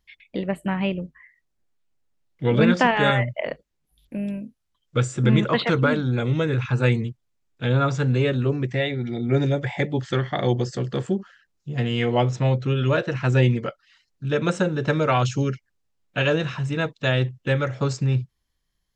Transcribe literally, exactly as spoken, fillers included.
اللي بسمعها له. والله وانت؟ نفس الكلام. مم، بس بميل اكتر بقى متشابهين. ل- عموما للحزيني. يعني انا مثلا ليا اللون بتاعي، اللون اللي انا بحبه بصراحه او بستلطفه، يعني وبقعد اسمعه طول الوقت، الحزيني بقى. ل- مثلا لتامر عاشور، اغاني الحزينه بتاعت تامر حسني،